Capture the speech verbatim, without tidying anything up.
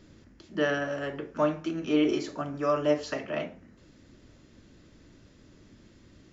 the the pointing area is on your left side, right?